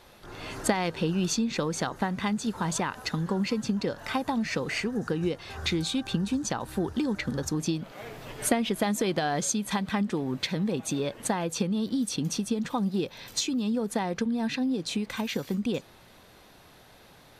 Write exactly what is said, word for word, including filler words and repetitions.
在培育新手小贩摊计划下，成功申请者开档首十五个月只需平均缴付六成的租金。三十三岁的西餐摊主陈伟杰在前年疫情期间创业，去年又在中央商业区开设分店。